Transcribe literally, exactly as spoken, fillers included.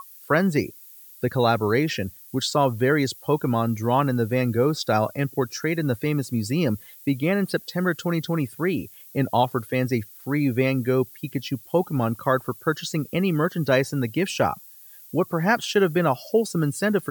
Frenzy, the collaboration, which saw various Pokemon drawn in the Van Gogh style and portrayed in the famous museum, began in September twenty twenty-three and offered fans a free Van Gogh Pikachu Pokemon card for purchasing any merchandise in the gift shop. What perhaps should have been a wholesome incentive for